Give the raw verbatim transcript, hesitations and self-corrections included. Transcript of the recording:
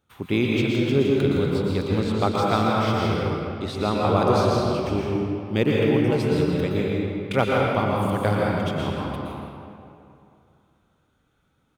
Footage چھِ جٲری کٔرمٕژ یَتھ منٛز پاکستانُک شہر اسلام آبادس منٛز چھُ میرٹھ ہوٹلَس نزدیٖک کنہِ ٹرک بم پھٹان وٕچھنہٕ آمُت۔